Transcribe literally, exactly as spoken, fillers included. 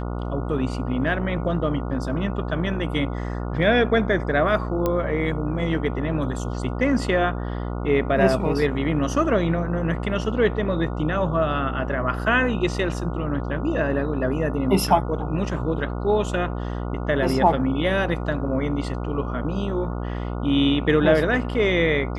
autodisciplinarme en cuanto a mis pensamientos también, de que al final de cuentas el trabajo es un medio que tenemos de subsistencia eh, para Eso poder es. vivir nosotros, y no, no, no es que nosotros estemos destinados a, a trabajar y que sea el centro de nuestra vida. La, la vida tiene muchas, muchas otras cosas, está la Exacto. vida familiar, están, como bien dices tú, los amigos, y pero la Eso. verdad es que